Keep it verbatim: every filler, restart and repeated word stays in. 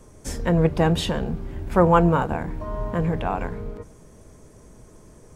and redemption for one mother and her daughter.